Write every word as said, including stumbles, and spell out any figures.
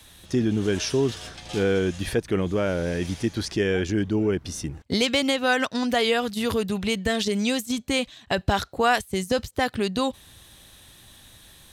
de nouvelles choses euh, du fait que l'on doit euh, éviter tout ce qui est jeux d'eau et piscine. Les bénévoles ont d'ailleurs dû redoubler d'ingéniosité, euh, par quoi ces obstacles d'eau